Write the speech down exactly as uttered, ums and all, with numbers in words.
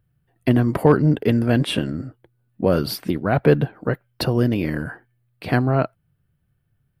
An important invention was the rapid rectilinear camera.